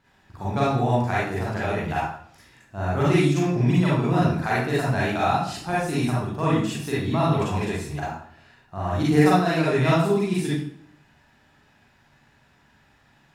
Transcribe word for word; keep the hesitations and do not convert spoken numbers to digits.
건강보험 가입 대상자가 됩니다. 아, 그런데 이중 국민연금은 가입 대상 나이가 십팔 세 이상부터 육십 세 미만으로 정해져 있습니다. 어, 이 대상 나이가 되면 소득이 있을